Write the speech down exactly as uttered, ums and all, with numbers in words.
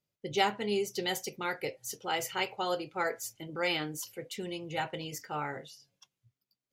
The Japanese domestic market supplies high-quality parts and brands for tuning Japanese cars.